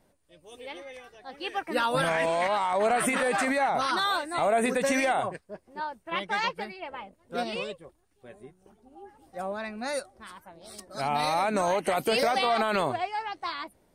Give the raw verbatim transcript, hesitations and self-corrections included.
Aquí porque no ahora, no, ahora sí te chivia. No, no. Ahora sí te chivia. No, trato hecho, dije, vaya. Trato hecho. Pues sí. Y ahora en medio. Ah, está bien. Ah, no, trato es trato, banano.